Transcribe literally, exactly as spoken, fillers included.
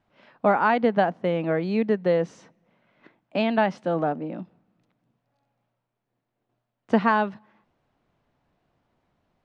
or I did that thing, or you did this, and I still love you. To have